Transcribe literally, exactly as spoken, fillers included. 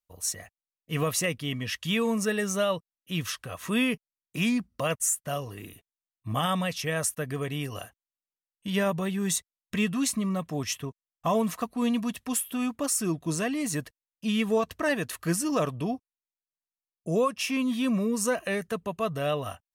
И во всякие мешки он залезал, и в шкафы, и под столы. Мама часто говорила: «Я боюсь, приду с ним на почту, а он в какую-нибудь пустую посылку залезет, и его отправят в Кызыл-Орду». Очень ему за это попадало.